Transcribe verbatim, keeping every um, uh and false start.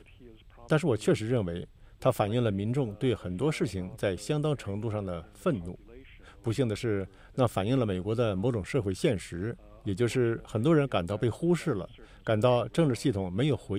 但是我确实认为，它反映了民众对很多事情在相当程度上的愤怒。不幸的是，那反映了美国的某种社会现实，也就是很多人感到被忽视了，感到政治系统没有回应。